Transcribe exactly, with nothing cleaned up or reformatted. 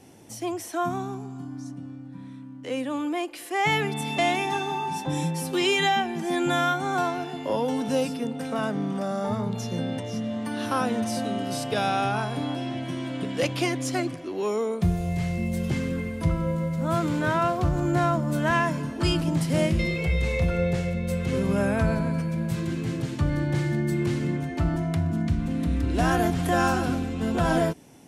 Sing songs, they don't make fairy tales sweeter than ours. Oh, they can climb mountains high into the sky, but they can't take the world. Oh no, no, like we can take the world. La da da, la da.